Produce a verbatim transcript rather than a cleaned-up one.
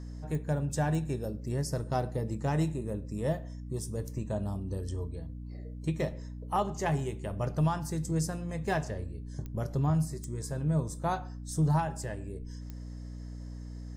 के कर्मचारी की गलती है, सरकार के अधिकारी की गलती है कि उस व्यक्ति का नाम दर्ज हो गया। ठीक है, अब चाहिए क्या? वर्तमान सिचुएशन में क्या चाहिए? वर्तमान सिचुएशन में उसका सुधार चाहिए।